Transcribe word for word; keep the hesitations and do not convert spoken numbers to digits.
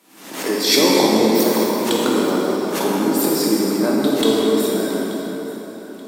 El show comienza con un toque dorado, con luces iluminando todo el escenario.